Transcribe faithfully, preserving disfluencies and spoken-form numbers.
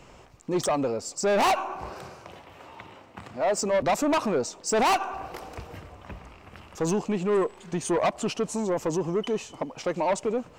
Nichts anderes. Set hart. Ja, ist in Ordnung. Dafür machen wir es. Set hart. Versuch nicht nur dich so abzustützen, sondern versuche wirklich, streck mal aus bitte.